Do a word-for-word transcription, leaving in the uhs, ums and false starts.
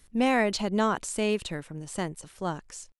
Marriage had not saved her from the sense of flux.